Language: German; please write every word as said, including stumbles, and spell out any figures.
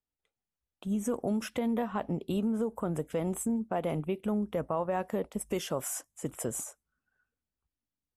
Diese Umstände hatten ebenso Konsequenzen bei der Entwicklung der Bauwerke des Bischofssitzes.